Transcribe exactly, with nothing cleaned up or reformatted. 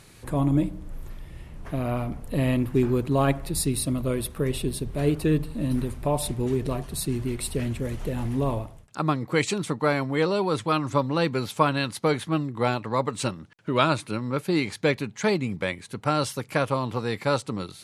economy. Uh, and we would like to see some of those pressures abated, and if possible, we'd like to see the exchange rate down lower. Among questions for Graham Wheeler was one from Labour's finance spokesman Grant Robertson, who asked him if he expected trading banks to pass the cut on to their customers.